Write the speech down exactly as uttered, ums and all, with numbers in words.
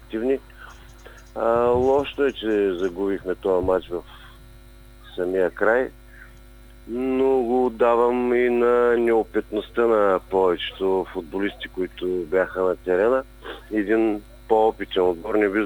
активни. А, лошо е, че загубихме този матч в самия край, но го давам и на неопитността на повечето футболисти, които бяха на терена. Един по-опитен отбор не би